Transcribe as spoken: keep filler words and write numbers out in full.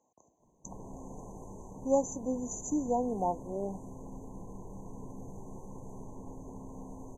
Я себя вести я не могу.